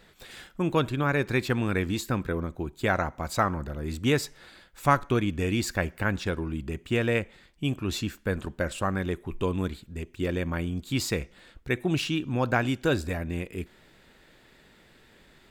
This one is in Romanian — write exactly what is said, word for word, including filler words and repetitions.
În continuare trecem în revistă împreună cu Chiara Pațano de la S B S factorii de risc ai cancerului de piele, inclusiv pentru persoanele cu tonuri de piele mai închise, precum și modalități de a ne